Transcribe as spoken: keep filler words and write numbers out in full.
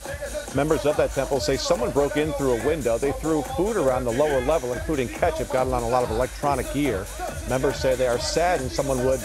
Members of that temple say someone broke in through a window. They threw food around the lower level, including ketchup, got on a lot of electronic gear. Members say they are saddened someone would